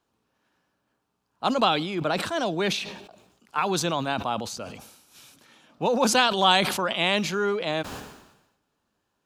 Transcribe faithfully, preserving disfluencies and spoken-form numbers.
I don't know about you, but I kind of wish I was in on that Bible study. What was that like for Andrew and